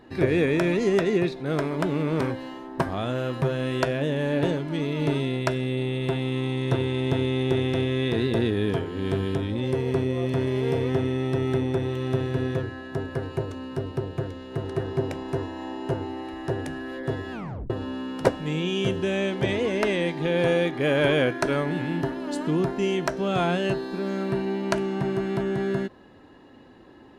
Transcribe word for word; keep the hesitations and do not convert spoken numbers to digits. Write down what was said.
कृष्णं भावयामि नीदमेघगत्रं स्तुतिपात्रम्